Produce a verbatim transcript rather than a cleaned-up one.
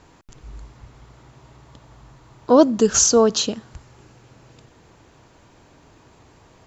отдых сочи